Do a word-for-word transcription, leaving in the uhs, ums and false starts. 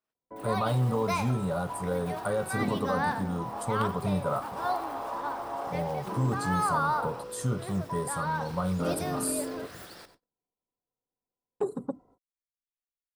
マインドを自由に操れ、操ることができる超能力を手に入れたら、もうプーチンさんと習近平さんのマインドを操ります。